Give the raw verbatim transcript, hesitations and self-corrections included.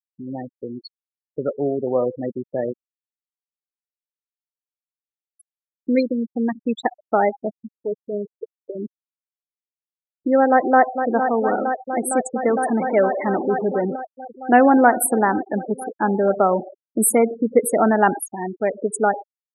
and the nations, so that all the world may be saved. Reading from Matthew chapter five, verses fourteen to sixteen. You are like light to the whole world. A city built on a hill cannot be hidden. No one lights a lamp and puts it under a bowl. Instead, he puts it on a lampstand, where it gives light